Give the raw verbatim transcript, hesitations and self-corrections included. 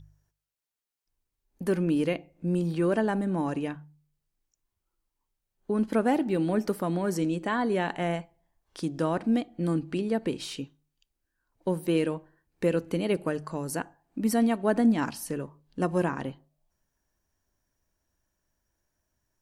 Dormire migliora la memoria. Un proverbio molto famoso in Italia è «Chi dorme non piglia pesci», ovvero per ottenere qualcosa bisogna guadagnarselo, lavorare.